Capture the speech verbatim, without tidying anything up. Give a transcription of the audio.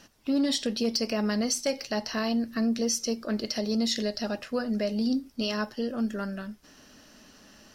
Lüne studierte Germanistik, Latein, Anglistik und italienische Literatur in Berlin, Neapel und London.